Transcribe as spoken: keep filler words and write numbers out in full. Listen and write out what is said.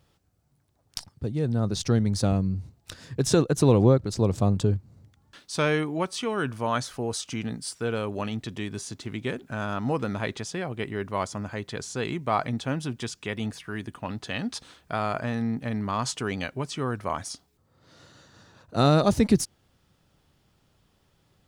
but yeah, no, the streaming's um, it's a it's a lot of work, but it's a lot of fun too. So what's your advice for students that are wanting to do the certificate? Uh, more than the H S C, I'll get your advice on the H S C, but in terms of just getting through the content uh, and, and mastering it, what's your advice? Uh, I think it's